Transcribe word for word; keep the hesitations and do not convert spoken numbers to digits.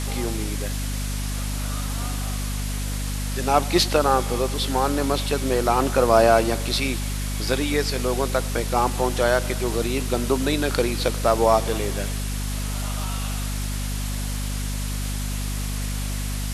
की उम्मीद है। जनाब किस तरह हज़रत उस्मान ने मस्जिद में ऐलान करवाया या किसी ज़रिए से लोगों तक पैगाम पहुंचाया कि जो गरीब गंदम नहीं न खरीद सकता वो आके ले जाए।